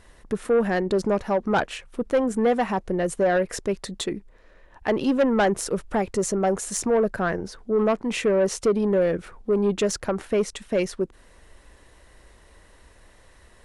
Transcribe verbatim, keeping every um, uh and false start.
beforehand does not help much, for things never happen as they are expected to, and even months of practice amongst the smaller kinds will not ensure a steady nerve when you just come face to face with